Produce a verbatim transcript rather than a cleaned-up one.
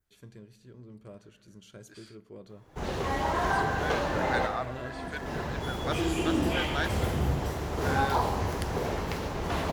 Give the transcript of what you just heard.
Ich finde den richtig unsympathisch, diesen scheiß Bildreporter. Keine Ahnung, ich finde, was ist, was ist denn, weißt du, äh,